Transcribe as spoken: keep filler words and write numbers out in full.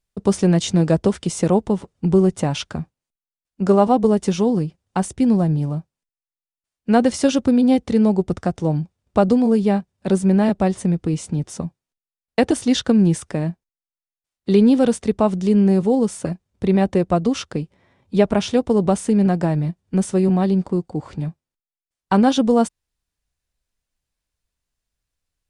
После ночной готовки сиропов было тяжко. Голова была тяжелой, а спину ломила. Надо все же поменять треногу под котлом, подумала я, разминая пальцами поясницу. Это слишком низкое. Лениво растрепав длинные волосы, примятые подушкой, я прошлепала босыми ногами на свою маленькую кухню. Она же была